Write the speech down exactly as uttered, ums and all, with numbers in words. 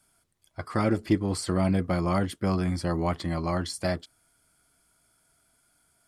A crowd of people surrounded by large buildings are watching a large statue.